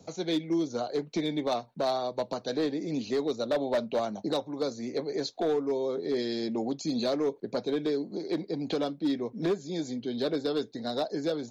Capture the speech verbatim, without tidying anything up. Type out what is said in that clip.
asebeyiluza ekuthenini babhadalele indleko zalabo bantwana ikakhulukazi esikolo eh lokuthi njalo bebhadalele emtholampilo lezinye izinto njalo ziyabe zidingaka eziyabe